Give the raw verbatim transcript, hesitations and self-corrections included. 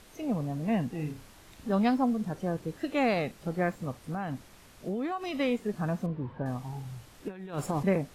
특징이 뭐냐면은 네. 영양 성분 자체가 그렇게 크게 저기할 수는 없지만 오염이 돼 있을 가능성도 있어요. 어, 열려서? 네.